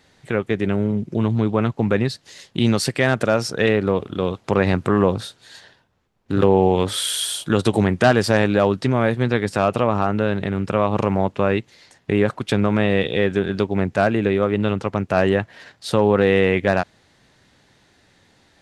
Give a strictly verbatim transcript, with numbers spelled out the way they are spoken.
Creo que tienen un- unos muy buenos convenios y no se quedan atrás, eh, lo- lo- por ejemplo, los, los, los documentales. ¿Sabes? La última vez mientras que estaba trabajando en, en un trabajo remoto ahí, eh, iba escuchándome eh, el, el documental y lo iba viendo en otra pantalla sobre Garavito